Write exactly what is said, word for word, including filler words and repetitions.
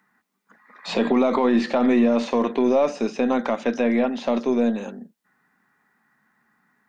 Sekulako iskanbila sortu da zezena kafetegian sartu denean.